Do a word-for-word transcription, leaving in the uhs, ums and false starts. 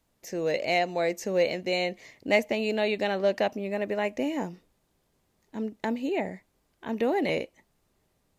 to it, add more to it. And then next thing you know, you're going to look up and you're going to be like, damn, I'm, I'm here. I'm doing it.